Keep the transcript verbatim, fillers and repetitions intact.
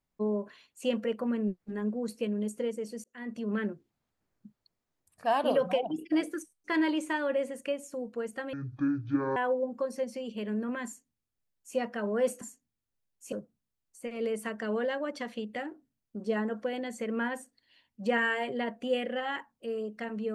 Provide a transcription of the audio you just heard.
siempre como en una angustia, en un estrés, eso es antihumano. Y Claro, lo que no. dicen estos canalizadores es que supuestamente ya hubo un consenso y dijeron no más, se acabó esto, se, se les acabó la guachafita, ya no pueden hacer más, ya la tierra eh, cambió.